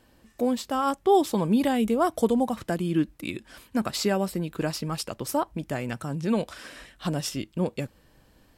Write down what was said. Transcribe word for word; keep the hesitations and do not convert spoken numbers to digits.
婚した後、その未来では子供がふたりいるっていう、なんか幸せに暮らしましたとさみたいな感じの話のや